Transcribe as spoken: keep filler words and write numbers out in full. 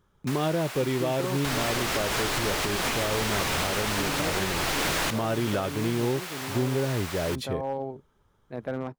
મારા પરિવારની મારી પાસેથી અપેક્ષાઓના ભારણને કારણે મારી લાગણીઓ ગૂંગળાઈ જાય છે.